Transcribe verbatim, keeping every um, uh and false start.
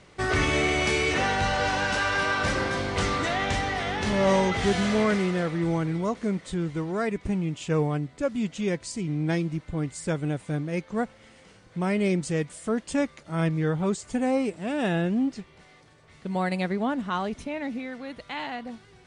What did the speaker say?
Well, good morning, everyone, and welcome to the Right Opinion Show on W G X C ninety point seven F M Acra. My name's Ed Furtick. I'm your host today, and... Good morning, everyone. Holly Tanner here with Ed.